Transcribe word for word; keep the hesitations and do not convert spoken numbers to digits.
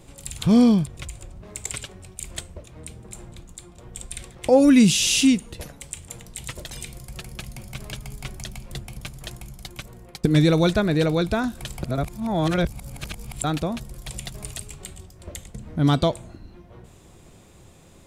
Holy shit. Me dio la vuelta, me dio la vuelta. No, no le... tanto. Me mató.